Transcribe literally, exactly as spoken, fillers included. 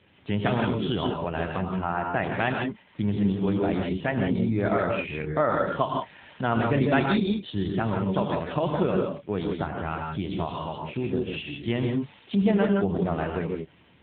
今天小同事哦，我来帮他代班。今天是民国一百一十三年一月二十二号。那每个礼拜一是香农照表操课，为大家介绍好书的时间。今天呢，我们要来为